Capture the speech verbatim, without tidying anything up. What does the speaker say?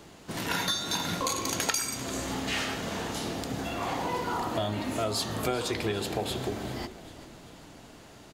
and as vertically as possible.